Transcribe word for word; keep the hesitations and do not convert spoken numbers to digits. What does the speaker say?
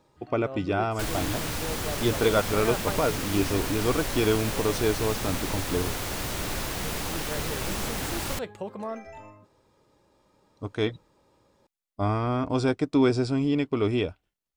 para la pijama, el pañal y entregárselo a los papás, y eso, y eso requiere un proceso bastante complejo. Ok. Ah, o sea que tú ves eso en ginecología.